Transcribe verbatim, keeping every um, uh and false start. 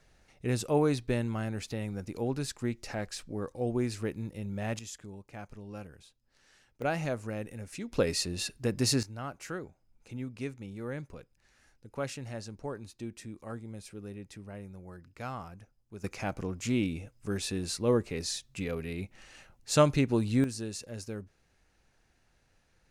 It has always been my understanding that the oldest Greek texts were always written in majuscule capital letters. But I have read in a few places that this is not true. Can you give me your input? The question has importance due to arguments related to writing the word God with a capital G versus lowercase G O D. Some people use this as their